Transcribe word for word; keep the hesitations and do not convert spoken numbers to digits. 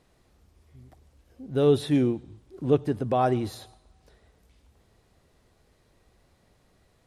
Those who looked at the bodies